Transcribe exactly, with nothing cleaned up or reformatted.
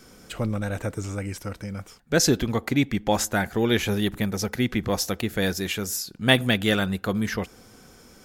hogy honnan eredhet ez az egész történet. Beszéltünk a creepypastákról, és ez egyébként ez a creepypasta kifejezés, ez meg megjelenik a műsor